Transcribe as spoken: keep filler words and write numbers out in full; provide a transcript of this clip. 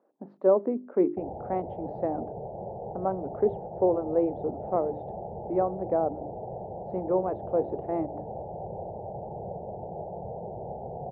A stealthy, creeping, cranching sound among the crisp fallen leaves of the forest beyond the garden seemed almost close at hand.